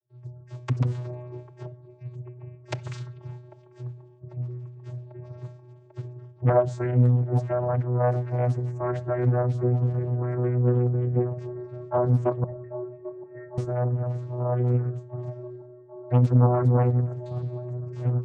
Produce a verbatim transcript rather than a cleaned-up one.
Now singing is kind of like a lot of hands at first day, now singing is really, really big. I'm so glad I'm not and tomorrow's waiting.